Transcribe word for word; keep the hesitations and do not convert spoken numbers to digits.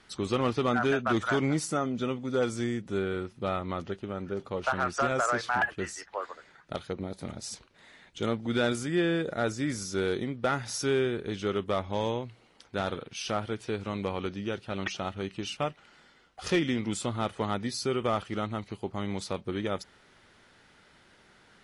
سپاسگزارم. البته بنده دکتر نیستم جناب گودرزی و مدرک بنده کارشناسی هستش، در خدمتتون هستم. جناب گودرزی عزیز، این بحث اجاره بها در شهر تهران و حالا دیگر کلان شهرهای کشور خیلی این روزها حرف و حدیث داره و اخیراً هم که خب همین مسببه